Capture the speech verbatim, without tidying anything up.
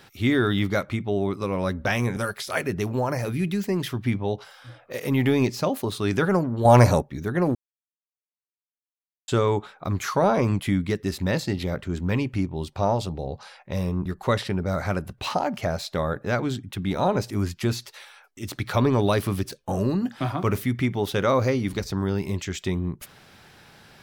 Here, you've got people that are like banging. They're excited. They want to help you do things for people, and you're doing it selflessly. They're going to want to help you. They're going to. So I'm trying to get this message out to as many people as possible. And your question about how did the podcast start? That was, to be honest, it was just, it's becoming a life of its own. Uh-huh. But a few people said, oh, hey, you've got some really interesting